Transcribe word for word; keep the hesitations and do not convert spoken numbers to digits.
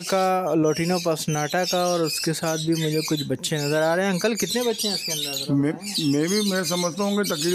का लोटिनो पसनाटा का, और उसके साथ भी मुझे कुछ बच्चे नज़र आ रहे हैं। अंकल कितने बच्चे हैं इसके अंदर? मैं मैं भी मैं समझता हूँ कि तकरीबन